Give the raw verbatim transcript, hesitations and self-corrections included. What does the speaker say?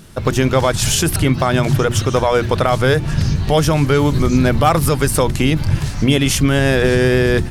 Podziękować wszystkim paniom, które przygotowały potrawy. Poziom był bardzo wysoki. Mieliśmy